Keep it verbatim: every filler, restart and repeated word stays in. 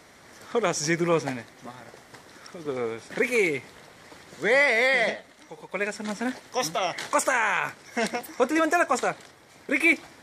Ora situ los ini. Bagus. Ricky. Weh. Kolega sana sana. Costa. Costa. Hotel di mana Costa? Ricky.